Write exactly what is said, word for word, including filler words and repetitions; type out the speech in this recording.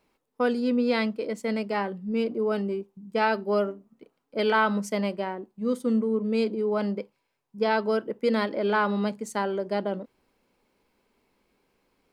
Hol yimiyanke e Sénégal meeɗi wonde jagorɗe e laamu Sénégal. Youssou Ndour meeɗi wonde jagorɗe pinal e laamu Macky Sall gadano.